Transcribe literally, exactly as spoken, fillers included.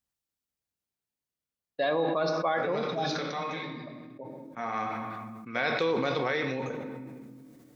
चाहे वो first part अरे हो मैं तो कोशिश चाहे। करता हूँ कि हाँ हाँ, मैं तो मैं तो भाई